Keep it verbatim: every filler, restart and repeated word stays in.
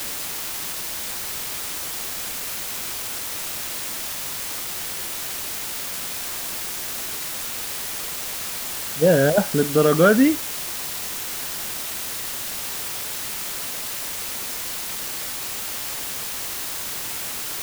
ياه للدرجة دي.